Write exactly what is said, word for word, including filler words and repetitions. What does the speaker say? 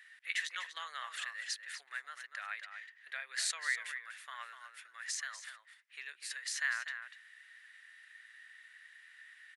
It was not long after this before my mother died, and I was sorrier for my father than for myself. He looked so sad.